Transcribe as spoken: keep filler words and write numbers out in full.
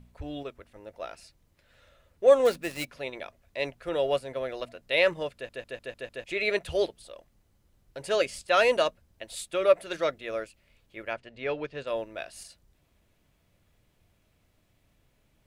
cool liquid from the glass. Warren was busy cleaning up, and Kuno wasn't going to lift a damn hoof to, to, to, to, to, to. She'd even told him so. Until he stallioned up and stood up to the drug dealers, he would have to deal with his own mess.